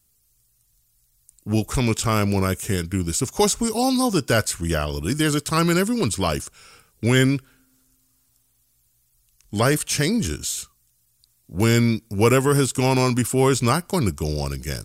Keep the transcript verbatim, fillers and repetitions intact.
will come a time when I can't do this. Of course, we all know that that's reality. There's a time in everyone's life when life changes, when whatever has gone on before is not going to go on again.